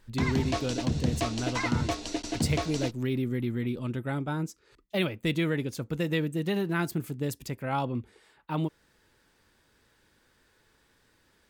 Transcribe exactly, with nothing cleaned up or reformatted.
do really good updates on metal bands, particularly like really, really, really underground bands. Anyway, they do really good stuff. But they they, they did an announcement for this particular album, and